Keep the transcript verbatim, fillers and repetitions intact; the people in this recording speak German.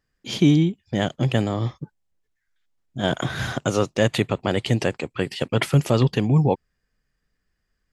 Hi, ja, genau. Ja, also der Typ hat meine Kindheit geprägt. Ich habe mit fünf versucht, den Moonwalk.